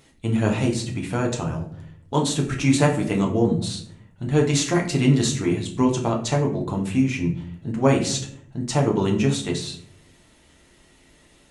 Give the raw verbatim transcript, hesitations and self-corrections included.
in her haste to be fertile, wants to produce everything at once, and her distracted industry has brought about terrible confusion and waste and terrible injustice.